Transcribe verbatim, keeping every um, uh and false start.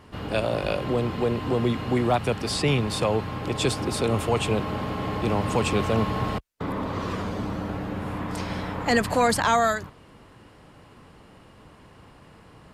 uh, when when when we we wrapped up the scene. So it's just it's an unfortunate, you know, unfortunate thing. And of course, our